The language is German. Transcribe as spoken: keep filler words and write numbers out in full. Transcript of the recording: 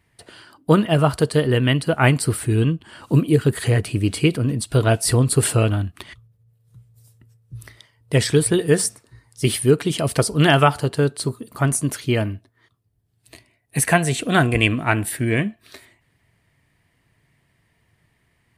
unerwartete Elemente einzuführen, um ihre Kreativität und Inspiration zu fördern. Der Schlüssel ist, sich wirklich auf das Unerwartete zu konzentrieren. Es kann sich unangenehm anfühlen,